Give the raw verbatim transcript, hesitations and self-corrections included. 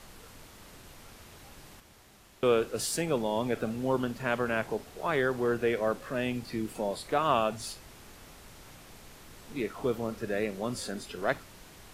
A, a sing-along at the Mormon Tabernacle Choir where they are praying to false gods, the equivalent today in one sense direct